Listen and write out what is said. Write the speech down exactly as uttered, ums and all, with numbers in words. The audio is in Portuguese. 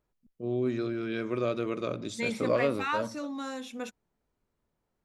Ui, ui, ui, é verdade, é verdade. Isso Nem tens toda a sempre é razão. fácil, mas, mas